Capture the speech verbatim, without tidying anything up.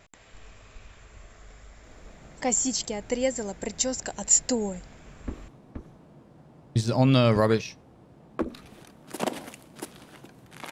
Косички отрезала, прическа отстой. He's on the rubbish.